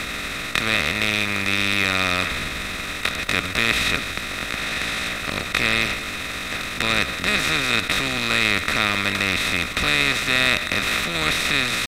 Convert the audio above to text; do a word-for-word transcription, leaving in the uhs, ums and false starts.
threatening the uh, the bishop. Okay, but this is a two-layer combination. He plays that, it forces